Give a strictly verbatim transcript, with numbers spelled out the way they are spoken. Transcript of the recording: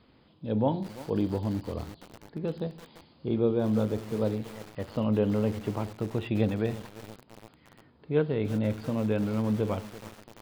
এবং পরিবহন করা। ঠিক আছে, এইভাবে আমরা দেখতে পারি অ্যাক্সন ও ডেন্ড্রনের কিছু পার্থক্য শিখে নেবে। ঠিক আছে, এখানে অ্যাক্সন ও ডেন্ড্রনের মধ্যে